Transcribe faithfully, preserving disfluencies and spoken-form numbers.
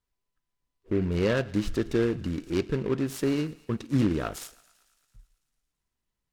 Homer dichtete die Epenodyssee und Ilias.